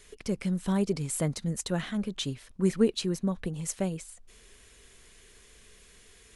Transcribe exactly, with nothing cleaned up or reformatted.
Victor confided his sentiments to a handkerchief with which he was mopping his face.